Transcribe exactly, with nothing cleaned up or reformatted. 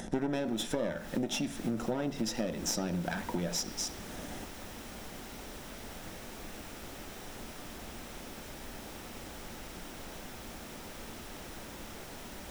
Their demand was fair, and the chief inclined his head in sign of acquiescence.